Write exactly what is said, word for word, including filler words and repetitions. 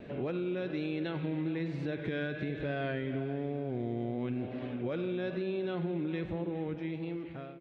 والذين هم للزكاة فاعلون والذين هم لفروجهم حافظون.